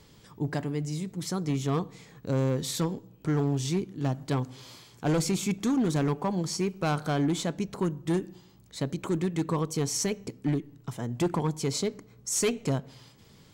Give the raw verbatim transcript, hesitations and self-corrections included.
où quatre-vingt-dix-huit pour cent des gens euh, sont plongés là-dedans. Alors c'est surtout, nous allons commencer par euh, le chapitre deux, chapitre deux de Corinthiens cinq, le, enfin deux Corinthiens cinq,